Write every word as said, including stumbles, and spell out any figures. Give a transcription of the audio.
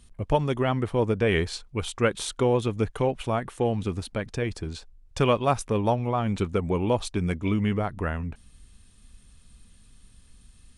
Upon the ground before the dais were stretched scores of the corpse-like forms of the spectators, till at last the long lines of them were lost in the gloomy background.